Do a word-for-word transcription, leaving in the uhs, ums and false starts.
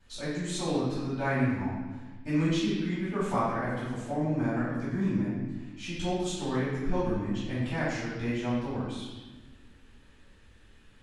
So I drew Sola to the dining hall, and when she had greeted her father after the formal manner of the Green Men, she told the story of the pilgrimage and capture of Desjans Thors.